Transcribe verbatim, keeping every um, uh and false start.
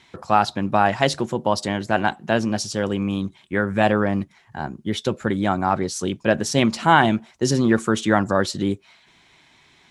upperclassmen. By high school football standards, that, not, that doesn't necessarily mean you're a veteran. Um, you're still pretty young, obviously. But at the same time, this isn't your first year on varsity.